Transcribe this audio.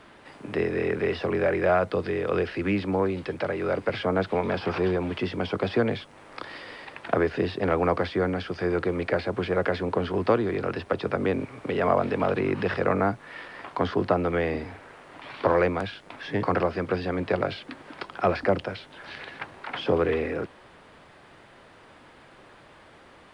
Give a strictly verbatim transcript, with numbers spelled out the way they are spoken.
de, de, de solidaridad o de, o de civismo e intentar ayudar personas, como me ha sucedido en muchísimas ocasiones. A veces, en alguna ocasión, ha sucedido que en mi casa pues era casi un consultorio y en el despacho también me llamaban de Madrid, de Gerona, consultándome problemas sí. con relación precisamente a las, a las cartas sobre...